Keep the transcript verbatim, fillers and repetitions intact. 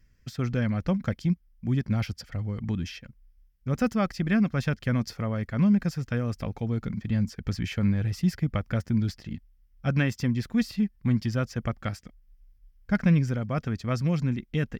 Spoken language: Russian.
рассуждаем о том, каким будет наше цифровое будущее. двадцатого октября на площадке ОНО «Цифровая экономика» состоялась толковая конференция, посвященная российской подкаст-индустрии. Одна из тем дискуссий — монетизация подкастов. Как на них зарабатывать, возможно ли это